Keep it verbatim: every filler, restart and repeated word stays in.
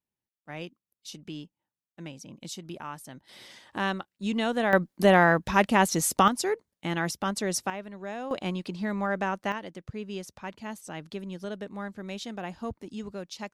right? It should be amazing. It should be awesome. Um, you know that our that our podcast is sponsored, and our sponsor is Five in a Row, and you can hear more about that at the previous podcasts. I've given you a little bit more information, but I hope that you will go check